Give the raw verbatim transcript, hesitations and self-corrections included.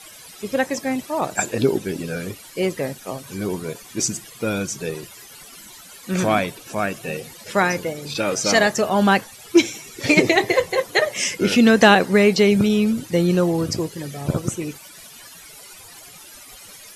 Do you feel like it's going fast? A, a little bit, you know. It is going fast. A little bit. This is Thursday. Mm-hmm. Pride. Pride Day. Friday. Shout out. Shout out to all my... If you know that Ray J meme, then you know what we're talking about. Obviously...